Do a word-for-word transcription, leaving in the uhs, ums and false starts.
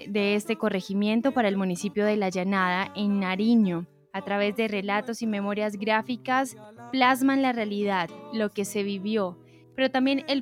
de este corregimiento para el municipio de La Llanada, en Nariño. A través de relatos y memorias gráficas, plasman la realidad, lo que se vivió, pero también el